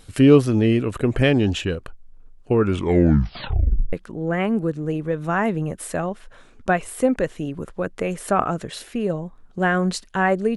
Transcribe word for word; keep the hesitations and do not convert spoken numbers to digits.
feels the need of companionship, for it is always languidly reviving itself by sympathy with what they saw others feel, lounged idly